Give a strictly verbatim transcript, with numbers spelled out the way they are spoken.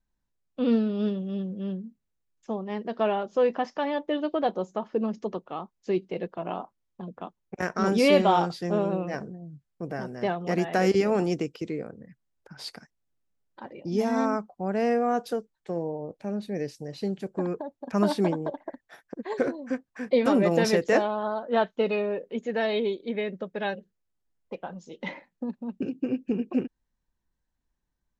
うんうんうんうん。そうね。だから、そういう貸し館やってるとこだとスタッフの人とかついてるから、なんか、ね、もう安心安言えば、う心だよん、ね。そうだよね。やってはもやりたいらえるっていうのようにできるよね。確かあるよに。いね。やー、これはちょっと楽しみですね。進捗、楽しみに。今どんどめちゃめちん教えて。ゃやってる一大イベントプランって感じ。